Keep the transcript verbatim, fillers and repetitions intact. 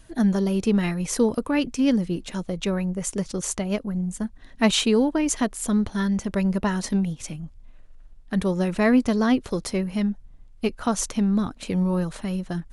and the Lady Mary saw a great deal of each other during this little stay at Windsor, as she always had some plan to bring about a meeting, and although very delightful to him, it cost him much in royal favour.